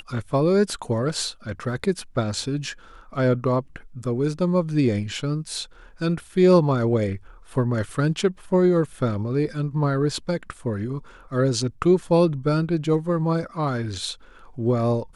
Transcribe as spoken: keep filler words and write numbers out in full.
I follow its course, I track its passage, I adopt the wisdom of the ancients, and feel my way, for my friendship for your family and my respect for you are as a twofold bandage over my eyes, while